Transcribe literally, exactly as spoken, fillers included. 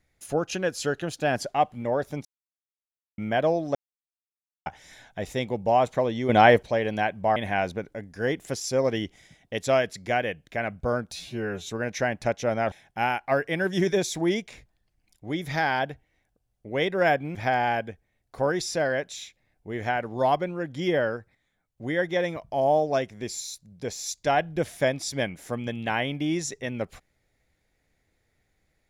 fortunate circumstance up north in Meadow. I think, well, Boz, probably you and I have played in that barn has, but a great facility. It's uh, it's gutted, kind of burnt here. So we're going to try and touch on that. Uh, our interview this week, we've had Wade Redden, had Corey Sarich, we've had Robin Regier. We are getting all like this, the stud defensemen from the nineties in the